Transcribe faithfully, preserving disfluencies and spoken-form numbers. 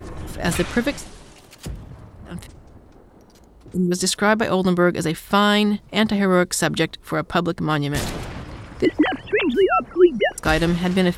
as the perfect and was described by Oldenburg as a fine, anti-heroic subject for a public monument. This item had been a